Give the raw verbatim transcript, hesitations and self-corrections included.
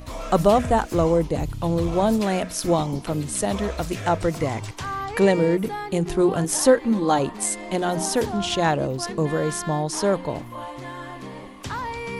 Above that lower deck, only one lamp swung from the center of the upper deck, glimmered and threw uncertain lights and uncertain shadows over a small circle.